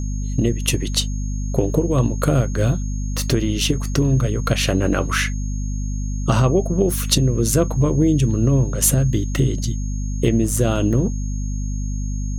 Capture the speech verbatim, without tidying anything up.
n'ebicu bikye konka orwa mukaaga tituriije kutungayo kashana na busha ahabw'okuba obufuki nibuza kuba bwingi munonga sabiiti egi emizaano